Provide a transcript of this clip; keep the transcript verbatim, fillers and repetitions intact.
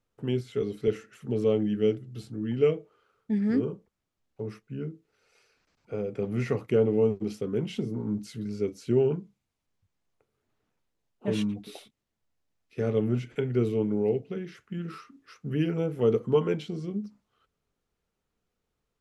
mäßig. Also vielleicht, ich würde mal sagen, die Welt wird ein bisschen realer, Mhm. ne, vom Spiel. Äh, dann würde ich auch gerne wollen, dass da Menschen sind und Zivilisation. Ja, stimmt. Und ja, dann würde ich entweder so ein Roleplay-Spiel sch- wählen, halt, weil da immer Menschen sind.